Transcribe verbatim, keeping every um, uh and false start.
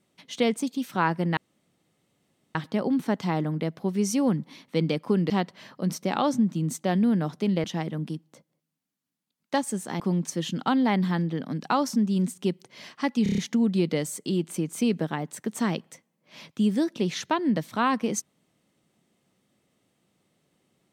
stellt sich die Frage nach nach der Umverteilung der Provision, wenn der Kunde hat und der Außendienstler nur noch den Entscheidung gibt. Dass es eine Wirkung zwischen Onlinehandel und Außendienst gibt, hat die Studie des E C C bereits gezeigt. Die wirklich spannende Frage ist,